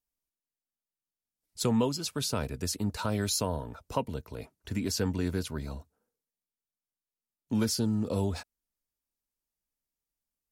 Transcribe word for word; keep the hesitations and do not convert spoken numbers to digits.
So Moses recited this entire song publicly to the assembly of Israel. Listen, O